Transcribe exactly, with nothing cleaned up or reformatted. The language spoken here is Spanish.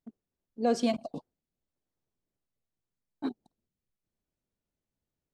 Lo siento.